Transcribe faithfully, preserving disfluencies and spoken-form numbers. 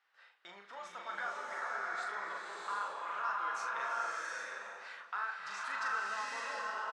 И не просто показывать какую сторону, а радуется этому. А действительно наоборот.